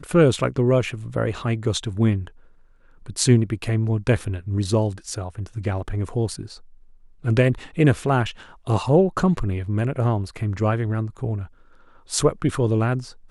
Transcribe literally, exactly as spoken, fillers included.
at first like the rush of a very high gust of wind, but soon it became more definite and resolved itself into the galloping of horses. And then, in a flash, a whole company of men-at-arms came driving round the corner, swept before the lads,